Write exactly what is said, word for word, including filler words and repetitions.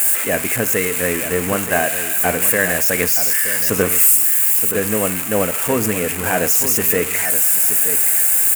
yeah, because they, they, they won that out of fairness, I guess. So there's, there's no one no one opposing it who had a specific